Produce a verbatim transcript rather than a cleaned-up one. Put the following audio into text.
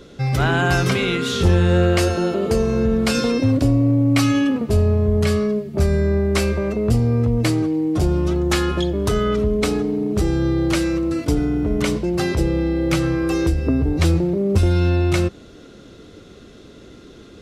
My Michelle.